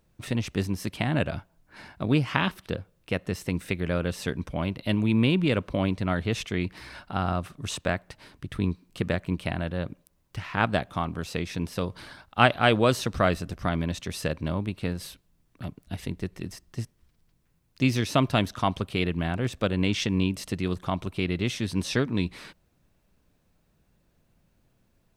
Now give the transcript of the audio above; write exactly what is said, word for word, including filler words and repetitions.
Unfinished Business of Canada. Uh, we have to get this thing figured out at a certain point, and we may be at a point in our history of respect between Quebec and Canada to have that conversation. So I, I was surprised that the Prime Minister said no, because um, I think that it's, this, these are sometimes complicated matters, but a nation needs to deal with complicated issues, and certainly